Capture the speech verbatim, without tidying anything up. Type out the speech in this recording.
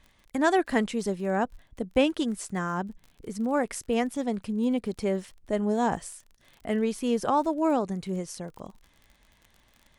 In other countries of Europe, the banking snob is more expansive and communicative than with us, and receives all the world into his circle.